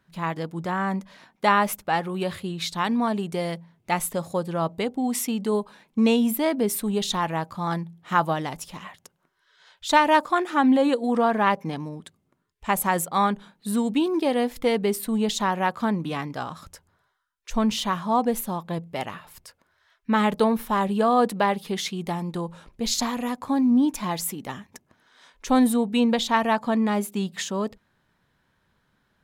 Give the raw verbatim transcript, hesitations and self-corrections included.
کرده بودند، دست بر روی خیشتن مالیده، دست خود را ببوسید و نیزه به سوی شرکان حوالت کرد. شرکان حمله او را رد نمود. پس از آن زوبین گرفته به سوی شرکان بینداخت. چون شهاب ثاقب برفت، مردم فریاد برکشیدند و به شرکان می ترسیدند. چون زوبین به شرکان نزدیک شد،